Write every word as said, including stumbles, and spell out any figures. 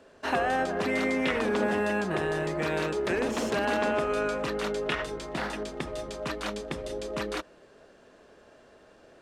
Happy when I got this hour.